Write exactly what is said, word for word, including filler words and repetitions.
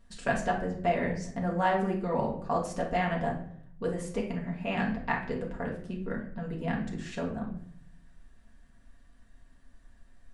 dressed up as bears, and a lively girl called Stepanida, with a stick in her hand, acted the part of keeper and began to show them.